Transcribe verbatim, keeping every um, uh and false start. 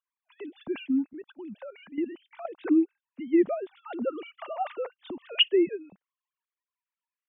inzwischen mitunter Schwierigkeiten, die jeweils andere Sprache zu verstehen.